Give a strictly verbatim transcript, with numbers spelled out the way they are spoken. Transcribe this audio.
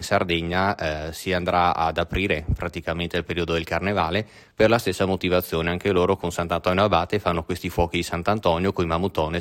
In Sardegna eh, si andrà ad aprire praticamente il periodo del Carnevale per la stessa motivazione. Anche loro con Sant'Antonio Abate fanno questi fuochi di Sant'Antonio con i mamutones